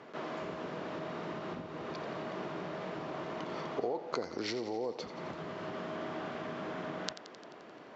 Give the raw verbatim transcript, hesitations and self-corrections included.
okko живот